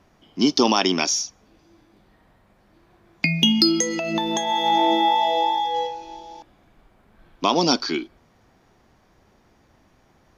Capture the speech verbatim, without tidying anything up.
に止まります。まもなく